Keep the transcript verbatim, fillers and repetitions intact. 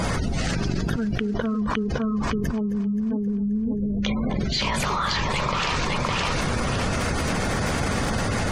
She has a lot of